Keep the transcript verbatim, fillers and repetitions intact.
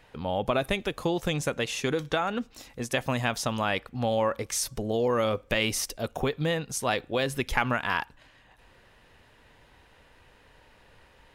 more. But I think the cool things that they should have done is definitely have some like more explorer based equipment. It's like, where's the camera at?